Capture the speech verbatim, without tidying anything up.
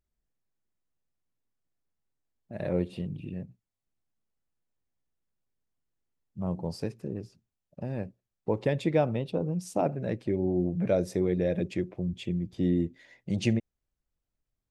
É, hoje em dia. Não, com certeza. É, porque antigamente a gente sabe, né, que o Brasil ele era tipo um time que